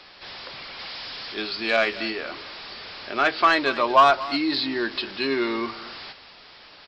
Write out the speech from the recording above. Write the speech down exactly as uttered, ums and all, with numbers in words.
is the idea. And I find it a lot easier to do